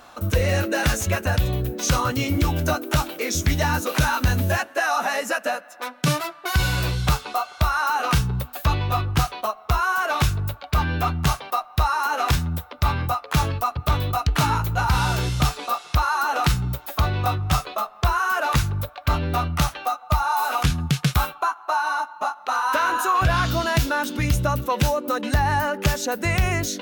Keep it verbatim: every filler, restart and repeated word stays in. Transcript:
A térderezgetett, Sanyi nyugtatta és vigyázott rá, mentette a helyzetet. Táncórákon egymást bíztatva volt nagy lelkesedés.